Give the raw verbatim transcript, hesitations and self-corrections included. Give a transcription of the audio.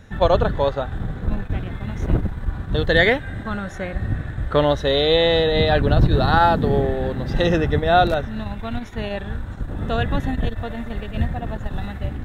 Por otras cosas. Me gustaría conocer. ¿Te gustaría qué? Conocer. ¿Conocer eh, alguna ciudad o no sé, de qué me hablas? No, conocer todo el, el potencial que tienes para pasar la materia.